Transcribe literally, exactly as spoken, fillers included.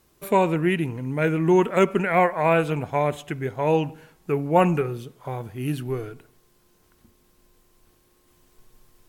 For the reading, and may the Lord open our eyes and hearts to behold the wonders of his word.